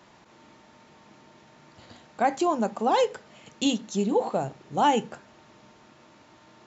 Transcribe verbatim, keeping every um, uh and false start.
котенок лайк и кирюха лайк